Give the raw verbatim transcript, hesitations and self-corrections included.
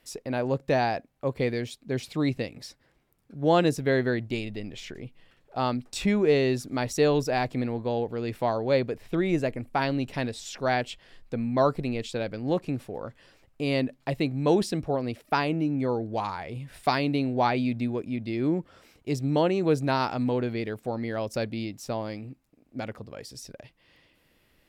and I looked at, okay, there's there's three things. One is a very, very dated industry. Um, two is my sales acumen will go really far away. But three is I can finally kind of scratch the marketing itch that I've been looking for. And I think most importantly, finding your why, finding why you do what you do, is money was not a motivator for me, or else I'd be selling medical devices today.